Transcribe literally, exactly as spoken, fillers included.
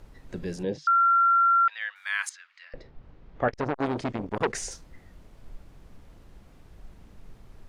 the business. And they're in massive debt. Parks isn't even keeping books.